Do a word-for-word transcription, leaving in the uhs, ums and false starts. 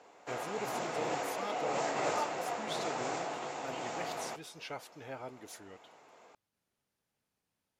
Er wurde von seinem Vater als Frühster an die Rechtswissenschaften herangeführt.